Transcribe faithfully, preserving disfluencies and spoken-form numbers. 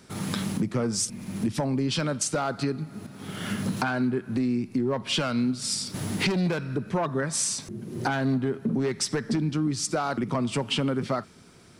because the foundation had started and the eruptions hindered the progress, and we're expecting to restart the construction of the factory.